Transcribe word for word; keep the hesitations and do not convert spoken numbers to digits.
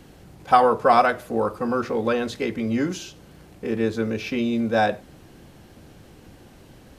power product for commercial landscaping use. It is a machine that